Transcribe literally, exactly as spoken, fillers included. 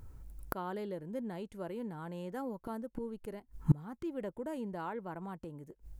காலையில இருந்து நைட் வரையும் நானே தான் உட்காந்து பூ விக்கிறேன். மாத்தி விட கூட இந்த ஆள் வரமாட்டேங்குது.